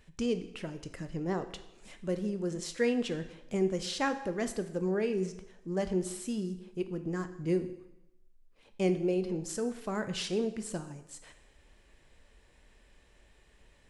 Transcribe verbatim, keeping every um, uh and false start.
did try to cut him out. But he was a stranger, and the shout the rest of them raised let him see it would not do, and made him so far ashamed besides,